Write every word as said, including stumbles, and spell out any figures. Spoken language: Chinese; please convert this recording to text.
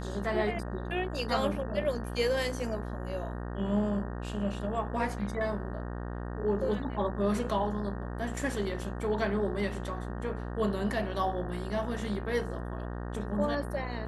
只是大家一起。就是你刚刚说那种阶段性的朋友。嗯，是的，是的，我我还挺羡慕的。我我最好的朋友是高中的朋友，但是确实也是，就我感觉我们也是交心，就我能感觉到我们应该会是一辈子的朋友，就不是。哇塞！